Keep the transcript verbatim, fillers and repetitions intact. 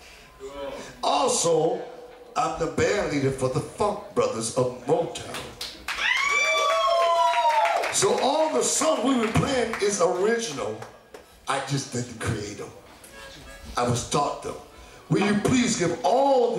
Also, I'm the band leader for the Funk Brothers of Motown. So all the songs we were playing is original. I just didn't create them. I was taught them. Will you please give all the